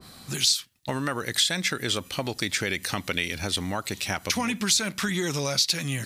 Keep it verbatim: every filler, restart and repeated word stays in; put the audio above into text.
There's well, remember, Accenture is a publicly traded company. It has a market cap of twenty percent per year the last ten years.